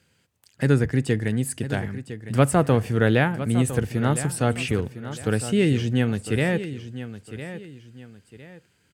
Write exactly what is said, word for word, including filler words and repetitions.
Это закрытие границ с Китаем. двадцатого февраля министр финансов сообщил, что Россия ежедневно теряет